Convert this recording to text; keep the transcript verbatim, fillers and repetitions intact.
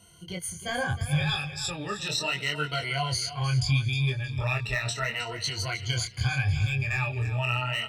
He gets set up. Yeah, so we're just like everybody else on T V and in broadcast right now, which is like just kind of hanging out with one eye